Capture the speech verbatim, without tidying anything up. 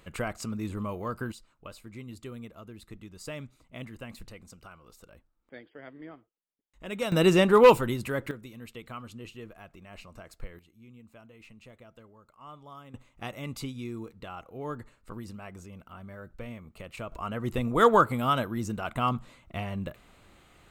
attract some of these remote workers. West Virginia's doing it. Others could do the same. Andrew, thanks for taking some time with us today. Thanks for having me on. And again, that is Andrew Wilford. He's director of the Interstate Commerce Initiative at the National Taxpayers Union Foundation. Check out their work online at N T U dot org. For Reason Magazine, I'm Eric Boehm. Catch up on everything we're working on at Reason dot com. And